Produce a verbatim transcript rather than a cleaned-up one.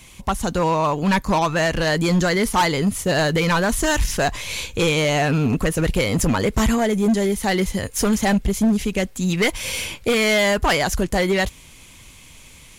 Ho passato una cover di Enjoy the Silence dei Nada Surf, e um, questo perché insomma le parole di Enjoy the Silence sono sempre significative, e poi ascoltare diversi